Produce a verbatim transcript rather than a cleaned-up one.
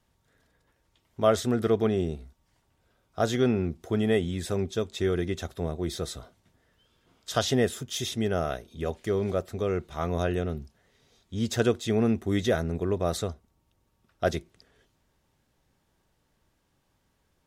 말씀을 들어보니 아직은 본인의 이성적 제어력이 작동하고 있어서 자신의 수치심이나 역겨움 같은 걸 방어하려는 이차적 징후는 보이지 않는 걸로 봐서 아직